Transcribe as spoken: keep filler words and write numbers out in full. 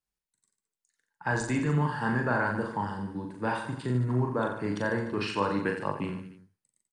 از دید ما همه برنده خواهند بود وقتی که نور بر پیکر دشواری بتابیم.